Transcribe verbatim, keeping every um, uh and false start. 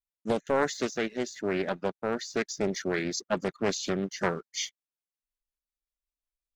The first is a history of the first six centuries of the Christian Church.